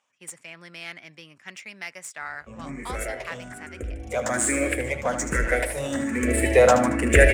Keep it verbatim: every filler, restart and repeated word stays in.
He's a family man and being a country megastar while also having seven kids.